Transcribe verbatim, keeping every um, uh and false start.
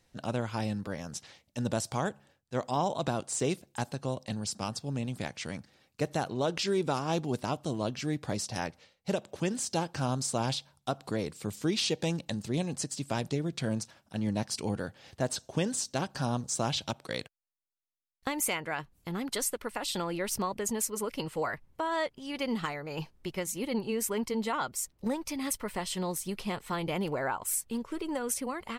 and other high-end brands. And the best part? They're all about safe, ethical, and responsible manufacturing. Get that luxury vibe without the luxury price tag. Hit up quince.com slash upgrade for free shipping and three sixty-five day returns on your next order. That's quince.com slash upgrade. I'm Sandra, and I'm just the professional your small business was looking for. But you didn't hire me because you didn't use LinkedIn Jobs. LinkedIn has professionals you can't find anywhere else, including those who aren't